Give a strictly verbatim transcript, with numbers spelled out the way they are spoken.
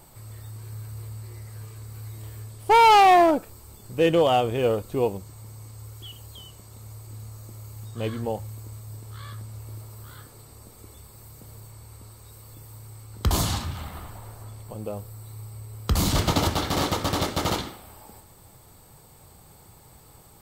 Fuck! They know I'm here, two of them. Maybe more. One down.